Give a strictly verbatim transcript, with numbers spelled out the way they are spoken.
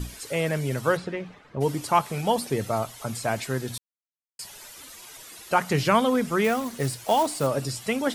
It's A and M University, and we'll be talking mostly about unsaturated. Doctor Jean-Louis Briot is also a distinguished